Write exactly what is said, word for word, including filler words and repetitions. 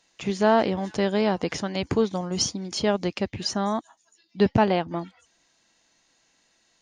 Tusa est enterré avec son épouse dans le cimetière des Capucins de Palerme.